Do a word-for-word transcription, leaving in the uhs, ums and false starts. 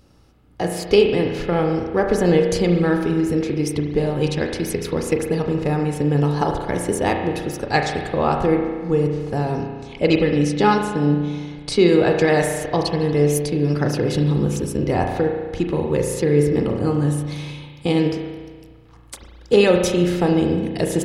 a statement from Representative Tim Murphy, who's introduced a bill, H R twenty-six forty-six, the Helping Families in Mental Health Crisis Act, which was actually co-authored with um, Eddie Bernice Johnson, to address alternatives to incarceration, homelessness, and death for people with serious mental illness. And A O T funding assistance